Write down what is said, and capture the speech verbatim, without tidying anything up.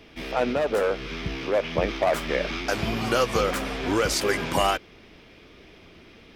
Another wrestling podcast. Another wrestling podcast.